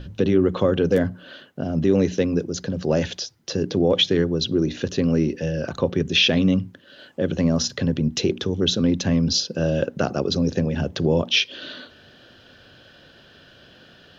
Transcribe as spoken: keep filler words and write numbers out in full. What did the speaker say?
video recorder there. Um, the only thing that was kind of left to, to watch there was really fittingly uh, a copy of The Shining. Everything else had kind of been taped over so many times uh, that that was the only thing we had to watch.